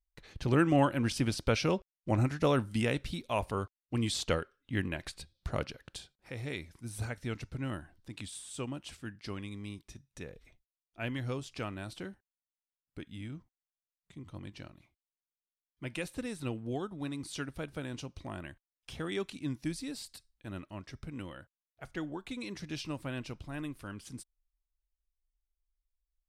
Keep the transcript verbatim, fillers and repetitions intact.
to learn more and receive a special one hundred dollars V I P offer when you start your next project. Hey, hey, this is Hack the Entrepreneur. Thank you so much for joining me today. I'm your host, John Naster, but you can call me Johnny. My guest today is an award-winning certified financial planner, karaoke enthusiast, and an entrepreneur. After working in traditional financial planning firms since